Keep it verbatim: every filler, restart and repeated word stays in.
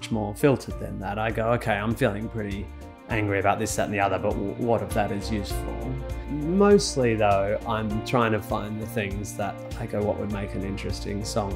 more filtered than that. I go, okay, I'm feeling pretty angry about this, that and the other, but what of that is useful? Mostly though, I'm trying to find the things that I go, what would make an interesting song?